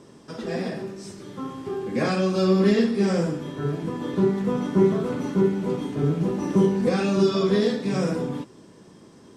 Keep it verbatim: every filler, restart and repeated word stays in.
I got a loaded gun. Got a loaded gun.